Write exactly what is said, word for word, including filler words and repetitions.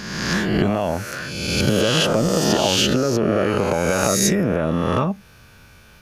Genau. Sehr gespannt, was die Aussteller so über ihre Bauwerke erzählen werden, oder?